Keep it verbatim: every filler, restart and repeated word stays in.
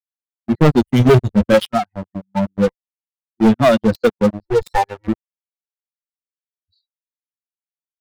because the changes in the benchmark have been moderate, we have not adjusted for this year's salary